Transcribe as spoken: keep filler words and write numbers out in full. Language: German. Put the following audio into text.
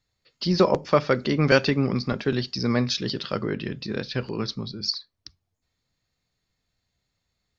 Diese Opfer vergegenwärtigen uns natürlich diese menschliche Tragödie, die der Terrorismus ist.